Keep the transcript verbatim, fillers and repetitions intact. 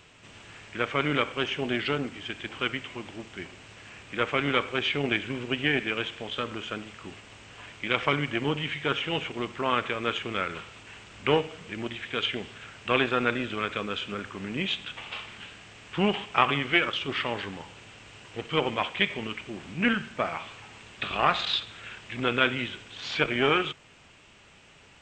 Il a fallu la pression des jeunes qui s'étaient très vite regroupés. Il a fallu la pression des ouvriers et des responsables syndicaux. Il a fallu des modifications sur le plan international, donc des modifications dans les analyses de l'internationale communiste, pour arriver à ce changement. On peut remarquer qu'on ne trouve nulle part trace d'une analyse sérieuse